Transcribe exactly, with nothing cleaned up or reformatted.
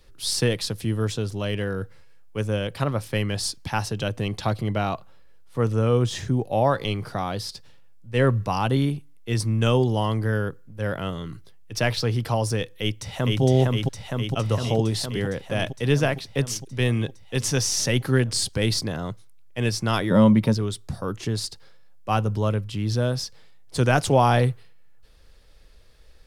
six, a few verses later, with a kind of a famous passage, I think, talking about for those who are in Christ, their body is no longer their own. It's actually, he calls it a temple, a temple, a temple of the temple, Holy temple, Spirit. Temple, that temple, it is actually, it's been, it's a sacred space now, and it's not your own because it was purchased by the blood of Jesus. So that's why